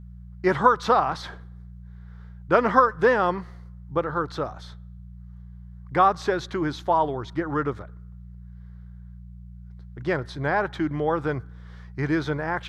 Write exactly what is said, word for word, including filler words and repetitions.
it hurts us. Doesn't hurt them, but it hurts us. God says to his followers, get rid of it. Again, it's an attitude more than it is an action.